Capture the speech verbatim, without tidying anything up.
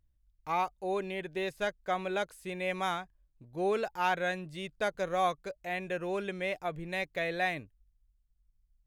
आ ओ निर्देशक कमलक सिनेमा गोल आ रंजीतक रॉक एंड रोलमे अभिनय कयलनि।